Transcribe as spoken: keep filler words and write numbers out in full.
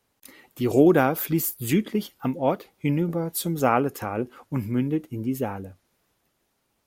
Die Roda fließt südlich am Ort hinüber zum Saaletal und mündet in die Saale.